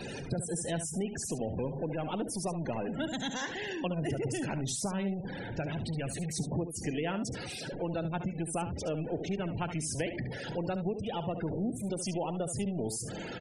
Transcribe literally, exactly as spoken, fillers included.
das ist erst nächste Woche und wir haben alle zusammengehalten. Und dann habe ich gesagt, das kann nicht sein. Dann habt ihr ja viel zu kurz gelernt. Und dann hat die gesagt, ähm, okay, dann pack ich's weg. Und dann wurde die aber gerufen, dass sie woanders hin muss.